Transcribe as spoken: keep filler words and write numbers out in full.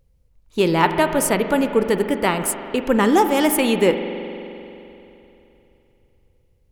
என் லேப்டாப்பை சரி பண்ணி கொடுத்ததுக்கு தேங்க்ஸ். இப்போ நல்லா வேலை செய்யுது.